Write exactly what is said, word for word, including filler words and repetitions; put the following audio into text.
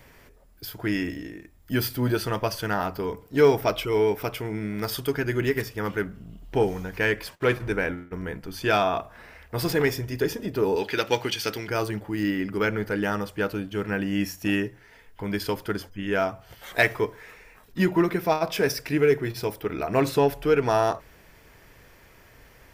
su cui io studio, sono appassionato. Io faccio, faccio una sottocategoria che si chiama pre- P O W N, che è Exploit Development, ossia, non so se hai mai sentito, hai sentito che da poco c'è stato un caso in cui il governo italiano ha spiato dei giornalisti con dei software spia? Ecco, io quello che faccio è scrivere quei software là, non il software, ma